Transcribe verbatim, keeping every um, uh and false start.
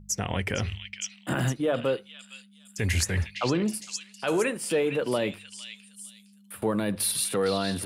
It's not like a. Uh, yeah, but it's interesting. I wouldn't. I wouldn't say that like Fortnite's storylines